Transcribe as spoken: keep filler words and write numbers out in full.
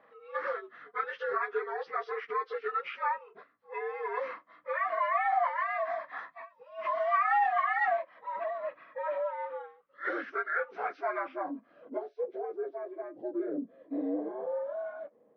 Wenn ich die Hand hinauslasse, stürze ich in den Schlamm. Ich bin ebenfalls voller Schlamm. Was zum Teufel ist also dein Problem?